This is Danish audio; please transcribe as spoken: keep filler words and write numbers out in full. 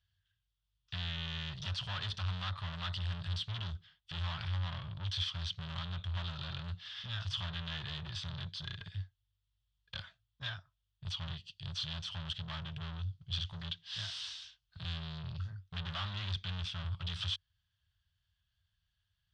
Øh, jeg tror efter ham var Conor McGley, han, han smuttede, for han, han var utilfreds med nogle andre på holdet eller andet. Ja. Så tror jeg, den er i dag, det er sådan lidt, øh, ja. ja. Jeg tror ikke, jeg, jeg tror måske bare, det døde, hvis jeg skulle gætte. Ja. Øh, okay. Men det var mega spændende før, og de forsøgte